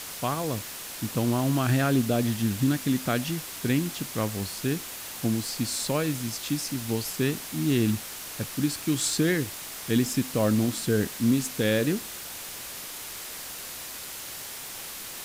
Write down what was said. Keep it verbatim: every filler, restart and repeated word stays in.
fala, então há uma realidade divina que ele está de frente para você, como se só existisse você e ele. É por isso que o ser, ele se torna um ser mistério,